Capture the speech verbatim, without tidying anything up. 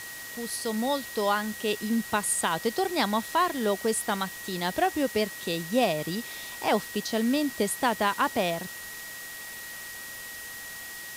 discusso molto anche in passato e torniamo a farlo questa mattina proprio perché ieri è ufficialmente stata aperta